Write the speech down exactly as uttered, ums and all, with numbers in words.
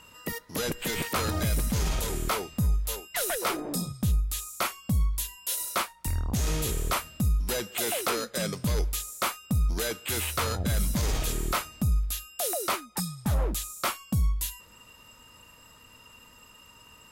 Register and vote, vote, vote. Register and vote. Register and vote.